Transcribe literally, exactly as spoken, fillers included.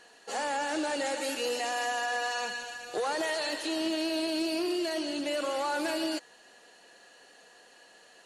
آمن بالله ولكن البر من